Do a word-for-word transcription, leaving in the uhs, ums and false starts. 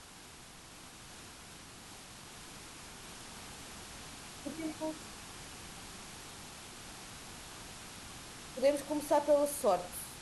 Podemos começar pela sorte.